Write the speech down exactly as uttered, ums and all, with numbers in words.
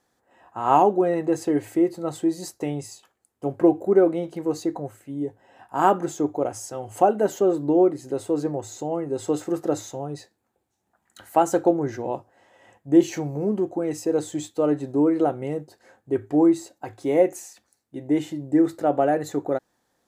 Há algo ainda a ser feito na sua existência. Então procure alguém em quem você confia. Abra o seu coração. Fale das suas dores, das suas emoções, das suas frustrações. Faça como Jó. Deixe o mundo conhecer a sua história de dor e lamento. Depois, aquiete-se e deixe Deus trabalhar em seu coração.